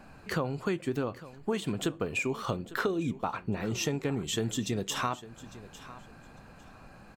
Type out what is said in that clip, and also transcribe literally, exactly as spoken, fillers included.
可能会觉得为什么这本书很刻意把男生跟女生之间的差